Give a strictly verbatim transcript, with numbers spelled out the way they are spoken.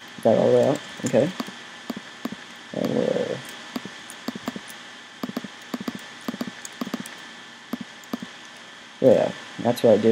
Got all the way out. Okay. And we'll yeah, that's what I did.